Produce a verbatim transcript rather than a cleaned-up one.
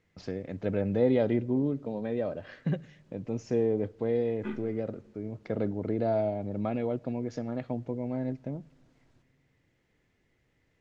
no sé, entre prender y abrir Google como media hora. Entonces después tuve que, re- tuvimos que recurrir a mi hermano, igual como que se maneja un poco más en el tema.